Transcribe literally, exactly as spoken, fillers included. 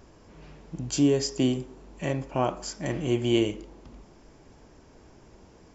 G S T N Parks and A V A